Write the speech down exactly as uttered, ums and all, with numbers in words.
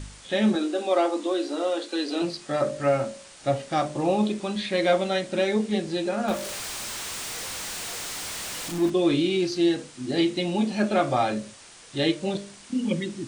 Lembra, ele demorava dois anos, três anos para ficar pronto, e quando chegava na entrega o cliente dizia, ah, mudou isso, e, e aí tem muito retrabalho. E aí com a gente